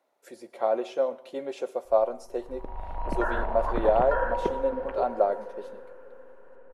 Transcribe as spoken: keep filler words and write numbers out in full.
physikalischer und chemischer Verfahrenstechnik sowie Material-, Maschinen- und Anlagentechnik.